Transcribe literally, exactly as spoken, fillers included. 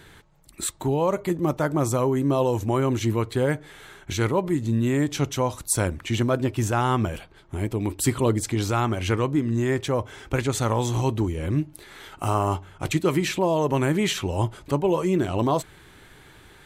Skôr, keď ma tak ma zaujímalo v mojom živote, že robiť niečo, čo chcem. Čiže mať nejaký zámer. Hej, tomu psychologický zámer, že robím niečo, prečo sa rozhodujem. A, a či to vyšlo, alebo nevyšlo, to bolo iné. Ale mal